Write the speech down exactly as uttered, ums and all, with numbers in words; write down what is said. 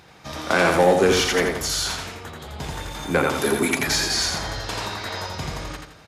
I have all their strengths, none of their weaknesses.